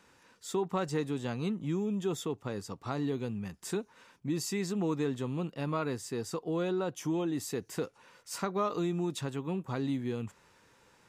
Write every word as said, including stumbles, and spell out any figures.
소파 제조장인 유은조 소파에서 반려견 매트, 미시즈 모델 전문 엠알에스에서 오엘라 주얼리 세트, 사과 의무 자조금 관리위원